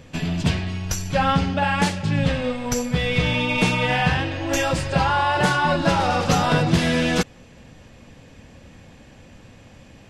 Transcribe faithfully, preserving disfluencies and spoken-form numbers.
Come back to me and we'll start our love anew.